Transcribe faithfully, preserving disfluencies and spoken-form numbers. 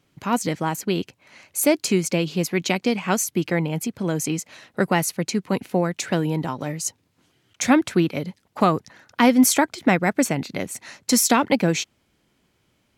positive last week, said Tuesday he has rejected House Speaker Nancy Pelosi's request for two point four trillion dollars. Trump tweeted, quote, "I have instructed my representatives to stop negotiating